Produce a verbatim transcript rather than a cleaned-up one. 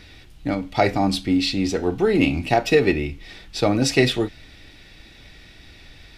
you know, python species that we're breeding in captivity. So in this case, we're